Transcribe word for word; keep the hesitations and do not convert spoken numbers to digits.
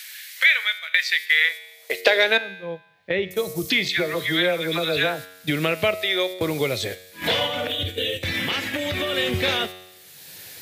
Pero me parece que está ganando eh, con justicia rojiverde más allá de un mal partido por un gol a cero.